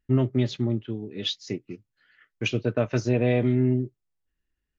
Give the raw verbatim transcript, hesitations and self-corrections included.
não conheço muito este sítio. O que eu estou a tentar fazer é, hum,